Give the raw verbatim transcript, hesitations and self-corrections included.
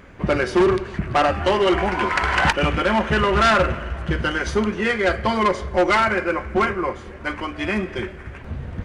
Telesur para todo el mundo, pero tenemos que lograr que Telesur llegue a todos los hogares de los pueblos del continente.